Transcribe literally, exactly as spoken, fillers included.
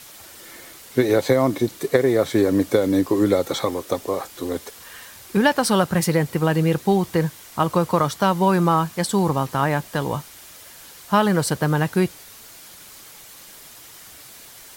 Ja se on sitten eri asia, mitä niin kuin ylätasolla tapahtuu. Ylätasolla presidentti Vladimir Putin alkoi korostaa voimaa ja suurvalta-ajattelua. Hallinnossa tämä näkyi